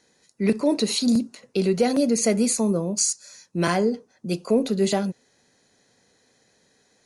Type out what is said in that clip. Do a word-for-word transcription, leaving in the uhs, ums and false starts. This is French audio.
Le comte Philippe est le dernier de sa descendance mâle des comtes de Jarnac.